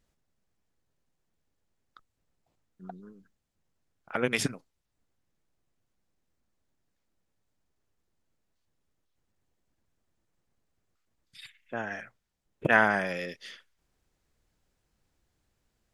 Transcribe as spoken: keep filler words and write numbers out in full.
อืมอ่าเรื่องนี้สนุกใช่ใช่